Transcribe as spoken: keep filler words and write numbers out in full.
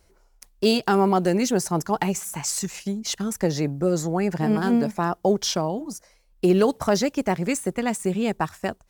Et à un moment donné, je me suis rendu compte, hey, ça suffit. Je pense que j'ai besoin vraiment mm-hmm. de faire autre chose. Et l'autre projet qui est arrivé, c'était la série Imparfaite.